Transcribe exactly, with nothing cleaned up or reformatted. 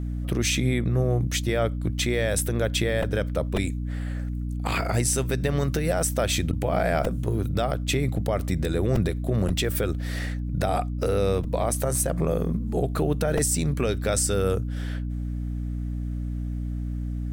și nu știa ce e aia stânga, ce e aia dreapta. Păi hai să vedem întâi asta și după aia, da, ce e cu partidele, unde, cum, în ce fel. Dar asta înseamnă o căutare simplă ca să